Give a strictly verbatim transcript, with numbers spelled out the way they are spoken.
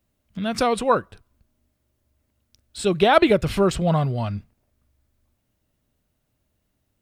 And that's how it's worked. So Gabby got the first one-on-one.